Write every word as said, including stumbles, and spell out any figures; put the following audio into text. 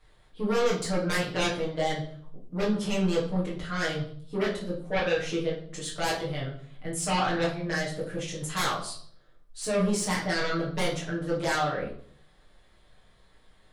He waited till night darkened, and, when came the appointed time, he went to the quarter she had described to him, and saw and recognized the Christian's house. So he sat down on the bench under the gallery.